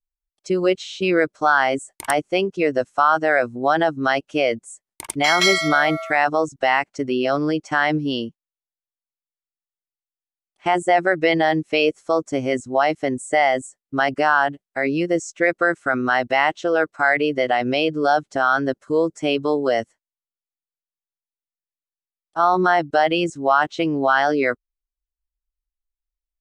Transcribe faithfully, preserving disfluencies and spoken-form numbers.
To which she replies, "I think you're the father of one of my kids." Now his mind travels back to the only time he has ever been unfaithful to his wife and says, "My God, are you the stripper from my bachelor party that I made love to on the pool table with all my buddies watching while you're